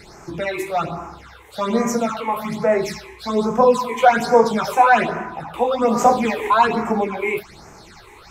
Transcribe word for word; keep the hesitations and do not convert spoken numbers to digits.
based on. So an instant after off his base. So as opposed to trying to go to the side and pulling on top of it, I become underneath.